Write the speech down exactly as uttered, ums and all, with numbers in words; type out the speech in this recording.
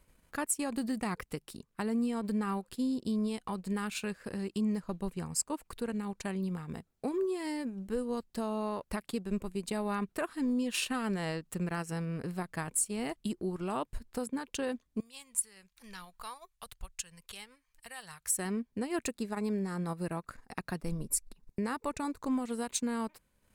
Wakacje od dydaktyki, ale nie od nauki i nie od naszych innych obowiązków, które na uczelni mamy. U mnie było to takie, bym powiedziała, trochę mieszane tym razem wakacje i urlop, to znaczy między nauką, odpoczynkiem, relaksem, no i oczekiwaniem na nowy rok akademicki. Na początku może zacznę od